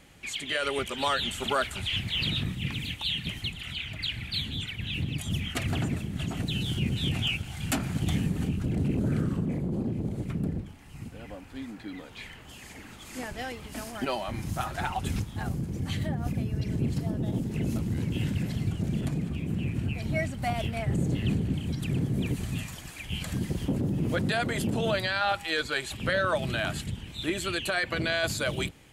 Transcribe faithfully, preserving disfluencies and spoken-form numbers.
It's together with the Martins for breakfast. Yeah, I'm feeding too much. Yeah, they'll eat it, don't worry. No, I'm about out. Oh, okay, you eat each other bag. I'm good. Okay, here's a bad nest. What Debbie's pulling out is a sparrow nest. These are the type of nests that we